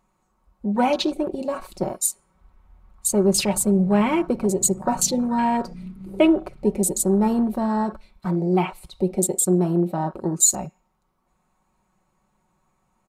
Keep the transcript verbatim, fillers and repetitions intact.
Where do you think you left it? So we're stressing where because it's a question word, think because it's a main verb, and left because it's a main verb also.